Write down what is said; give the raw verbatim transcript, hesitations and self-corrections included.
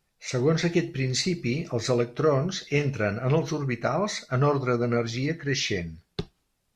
Segons aquest principi, els electrons entren en els orbitals en ordre d'energia creixent.